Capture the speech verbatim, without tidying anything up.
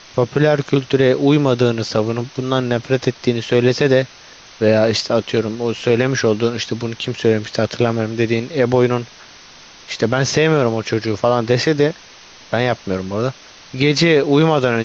popüler kültüre uymadığını savunup bundan nefret ettiğini söylese de veya işte atıyorum o söylemiş olduğun işte bunu kim söylemişti hatırlamıyorum dediğin Eboy'un işte ben sevmiyorum o çocuğu falan dese de ben yapmıyorum bu arada. Gece uyumadan önce